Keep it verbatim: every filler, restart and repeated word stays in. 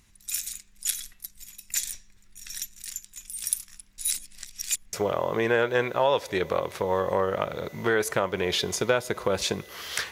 Well, I mean, and, and all of the above, or, or uh, various combinations. So that's the question.